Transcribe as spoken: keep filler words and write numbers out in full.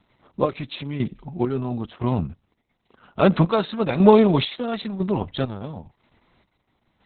막 기침이 올려놓은 것처럼. 아니 돈가스면 냉 먹이는 거 싫어하시는 분들 없잖아요.